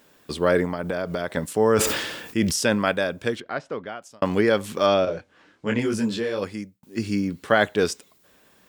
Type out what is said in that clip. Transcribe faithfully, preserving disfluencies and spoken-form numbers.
was writing my dad back and forth. He'd send my dad pictures. I still got some. We have, uh, when he was in jail, he, he practiced